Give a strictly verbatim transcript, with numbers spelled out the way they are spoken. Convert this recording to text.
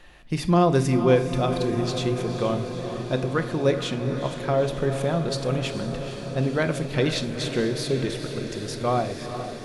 He smiled as he worked after his chief had gone, at the recollection of Kara's profound astonishment and the gratification it strove so desperately to disguise.